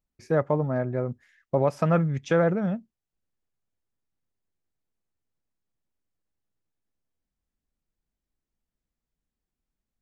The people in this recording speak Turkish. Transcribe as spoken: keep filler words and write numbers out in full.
İşte yapalım, ayarlayalım. Baba sana bir bütçe verdi mi?